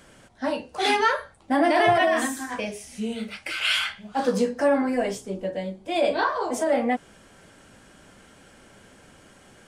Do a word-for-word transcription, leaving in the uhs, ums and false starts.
はい、これはななからです。ななから。あとじゅっからも用意していただいて、さらにな